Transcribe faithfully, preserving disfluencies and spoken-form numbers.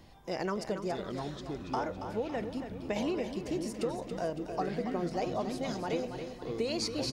announce कर दिया और वो लड़की पहली लड़की थी जो ओलंपिक ब्रॉन्ज लाई और उसने हमारे देश की